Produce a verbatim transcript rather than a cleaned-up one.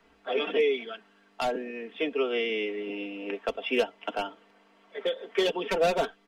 ¿A dónde iban? Al centro de, de discapacidad, acá. ¿Queda muy cerca de acá?